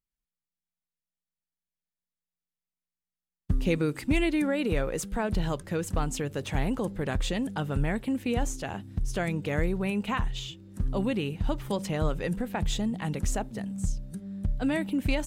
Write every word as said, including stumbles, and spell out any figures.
K B O O Community Radio is proud to help co-sponsor the Triangle production of American Fiesta, starring Gary Wayne Cash, a witty, hopeful tale of imperfection and acceptance. American Fiesta